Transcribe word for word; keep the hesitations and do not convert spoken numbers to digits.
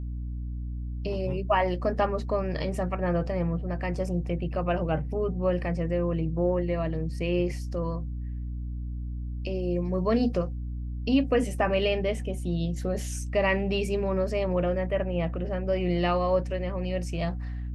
Eh, Ujú. Igual contamos con, en San Fernando tenemos una cancha sintética para jugar fútbol, canchas de voleibol, de baloncesto, eh, muy bonito. Y pues está Meléndez, que sí, eso es grandísimo, uno se demora una eternidad cruzando de un lado a otro en esa universidad.